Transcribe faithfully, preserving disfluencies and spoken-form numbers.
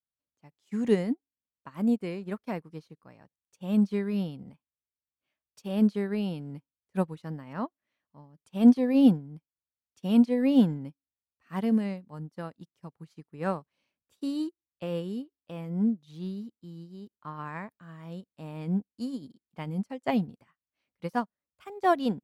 자, 귤은 많이들 이렇게 알고 계실 거예요. tangerine, tangerine 들어보셨나요? 어, tangerine, tangerine 발음을 먼저 익혀보시고요. T A N G E R I N E 라는 철자입니다. 그래서 탄저린